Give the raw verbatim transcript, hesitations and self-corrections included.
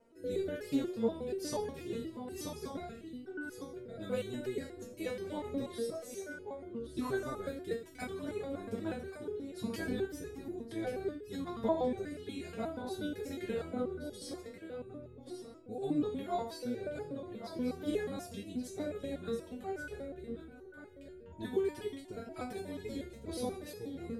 lever helt och hållet som det liv som de är i. Men vad ingen vet är att de har låtsas. I själva verket är de levande människor som kan ut sig till odöda genom att bada i lera och sminka sig gröna och mossa. Och om de blir avslöjade, ska de genast bli inspärrade i människoparken. Nu går det ett rykte att en elev på Sameskolan